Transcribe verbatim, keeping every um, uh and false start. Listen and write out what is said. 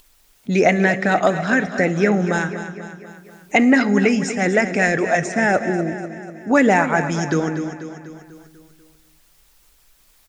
لأنك أظهرت اليوم أنه ليس لك رؤساء ولا عبيد.